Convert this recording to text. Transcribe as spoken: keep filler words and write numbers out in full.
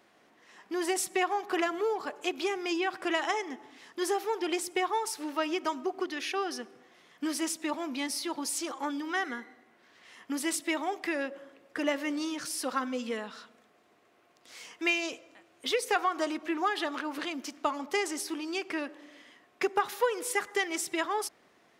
Nous espérons que l'amour est bien meilleur que la haine. Nous avons de l'espérance, vous voyez, dans beaucoup de choses. Nous espérons bien sûr aussi en nous-mêmes. Nous espérons que, que l'avenir sera meilleur. Mais juste avant d'aller plus loin, j'aimerais ouvrir une petite parenthèse et souligner que, que parfois une certaine espérance